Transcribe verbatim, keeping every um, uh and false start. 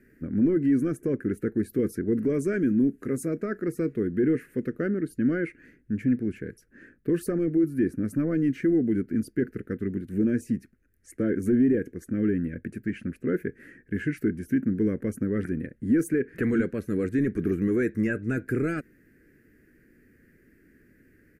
Многие из нас сталкивались с такой ситуацией. Вот глазами, ну, красота красотой. Берешь фотокамеру, снимаешь, ничего не получается. То же самое будет здесь. На основании чего будет инспектор, который будет выносить, заверять постановление о пятитысячном штрафе, решит, что это действительно было опасное вождение. Если... Тем более опасное вождение подразумевает неоднократно